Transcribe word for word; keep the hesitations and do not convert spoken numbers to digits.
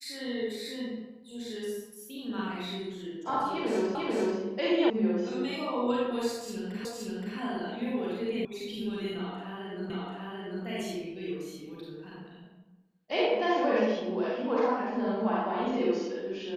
是是就是 Steam 吗？还是就是主啊，Steam 游戏机游戏？Steam 游戏，A 有游呃，戏。没有，我我是只能看只能看了，因为我这个电是苹果电脑，它能它能带起一个游戏，我只能看看。哎，但是我也是苹果哎，苹果上还是能玩玩一些游戏的，就是